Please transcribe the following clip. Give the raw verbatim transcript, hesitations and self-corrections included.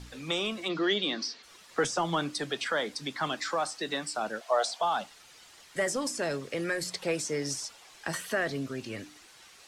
The main ingredients for someone to betray, to become a trusted insider or a spy. There's also, in most cases, a third ingredient.